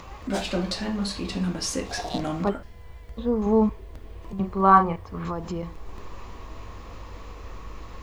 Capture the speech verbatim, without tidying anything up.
Batch number ten, mosquito number six, non. Живу. Не планет в воде.